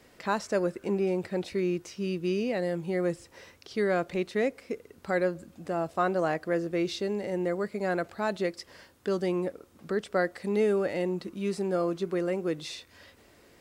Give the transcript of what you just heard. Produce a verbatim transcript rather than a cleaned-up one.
Costa with Indian Country T V, and I'm here with Kira Patrick, part of the Fond du Lac Reservation, and they're working on a project building birch bark canoe and using the Ojibwe language.